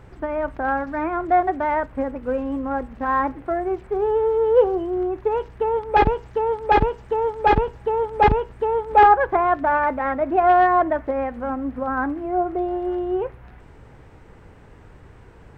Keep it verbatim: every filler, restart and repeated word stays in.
Sailed around and about to the greenwood side for the sea. Ticking, ticking, ticking, ticking, ticking, daughters have I done it here, and the seventh one you'll be.